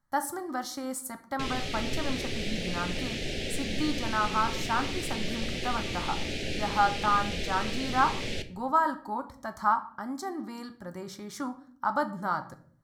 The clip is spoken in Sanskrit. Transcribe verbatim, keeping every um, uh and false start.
तस्मिन् वर्षे सेप्टेम्बर् पञ्चविंशतिः दिनाङ्के सिद्धिजनाः शान्तिसन्धिं कृतवन्तः, यः तान् जाञ्जीरा, गोवाल्कोट् तथा अञ्जन्वेल् प्रदेशेषु अबध्नात्।